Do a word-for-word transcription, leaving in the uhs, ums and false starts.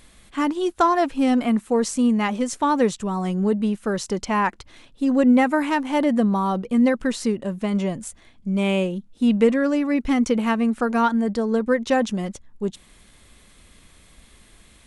Had he thought of him and foreseen that his father's dwelling would be first attacked, he would never have headed the mob in their pursuit of vengeance. Nay, he bitterly repented having forgotten the deliberate judgment which